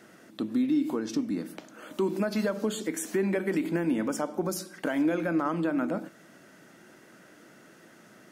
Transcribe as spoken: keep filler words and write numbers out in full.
तो B D equals to be F. तो उतना चीज आपको एक्सप्लेन करके लिखना नहीं है, बस आपको बस ट्राइंगल का नाम जानना था।